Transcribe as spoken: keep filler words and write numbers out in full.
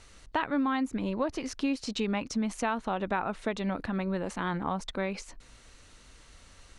That reminds me, what excuse did you make to Miss Southard about Elfrida not coming with us, Anne? Asked Grace.